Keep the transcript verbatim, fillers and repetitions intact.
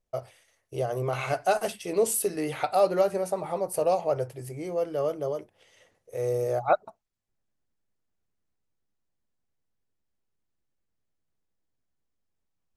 يعني ما حققش نص اللي بيحققه دلوقتي مثلا محمد صلاح ولا تريزيجيه ولا ولا ولا آه عن-